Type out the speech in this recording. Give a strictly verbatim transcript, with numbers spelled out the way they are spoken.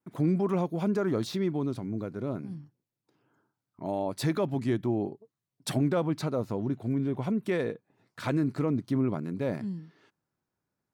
공부를 하고 환자를 열심히 보는 전문가들은 음. 어, 제가 보기에도 정답을 찾아서 우리 국민들과 함께 가는 그런 느낌을 받는데 음.